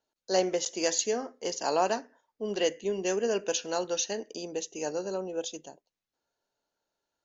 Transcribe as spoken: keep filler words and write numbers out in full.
La investigació és alhora un dret i un deure del personal docent i investigador de la universitat.